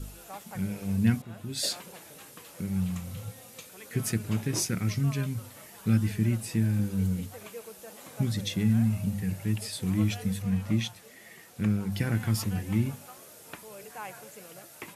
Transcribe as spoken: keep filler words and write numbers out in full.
ne-am propus cât se poate să ajungem la diferiți muzicieni, interpreți, soliști, instrumentiști, chiar acasă la ei,